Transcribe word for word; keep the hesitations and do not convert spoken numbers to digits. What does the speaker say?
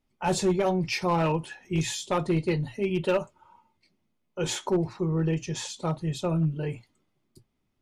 As a young child, he studied in Heda, a school for religious studies only.